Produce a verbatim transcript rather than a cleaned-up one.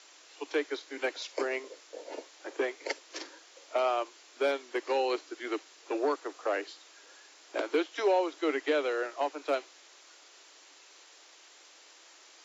will take us through next spring, I think. Um, then the goal is to do the, the work of Christ. And those two always go together, and oftentimes